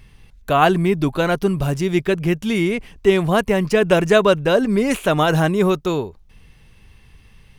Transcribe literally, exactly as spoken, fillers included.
काल मी दुकानातून भाजी विकत घेतली तेव्हा त्यांच्या दर्जाबद्दल मी समाधानी होतो.